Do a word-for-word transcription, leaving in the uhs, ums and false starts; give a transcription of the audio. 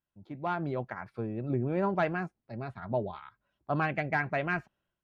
คิดว่ามีโอกาสฟื้นหรือไม่ต้องไตรมาสไตรมาสสามเปล่าวะประมาณกลางๆไตรมาส